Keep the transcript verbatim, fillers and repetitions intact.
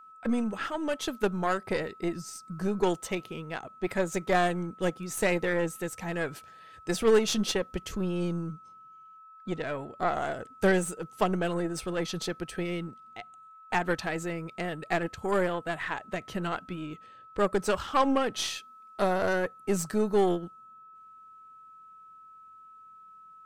I mean, how much of the market is Google taking up? Because again, like you say, there is this kind of this relationship between, you know, uh, there is fundamentally this relationship between advertising and editorial that ha- that cannot be broken. So how much uh, is Google